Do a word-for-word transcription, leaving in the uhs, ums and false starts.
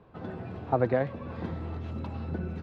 Have a go.